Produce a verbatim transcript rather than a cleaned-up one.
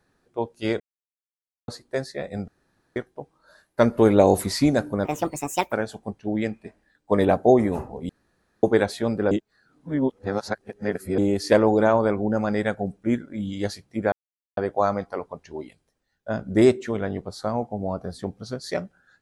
que asistencia en ¿cierto? Tanto en las oficinas con atención presencial para esos contribuyentes, con el apoyo y operación de la eh, se ha logrado de alguna manera cumplir y asistir a, adecuadamente a los contribuyentes. ¿Ah? De hecho, el año pasado, como atención presencial,